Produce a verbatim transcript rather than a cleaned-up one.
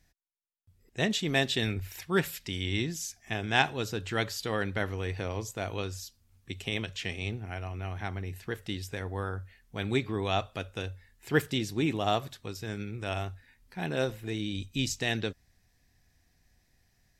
Then she mentioned Thrifties, and that was a drugstore in Beverly Hills that was became a chain. I don't know how many Thrifties there were when we grew up, but the Thrifties we loved was in the kind of the east end of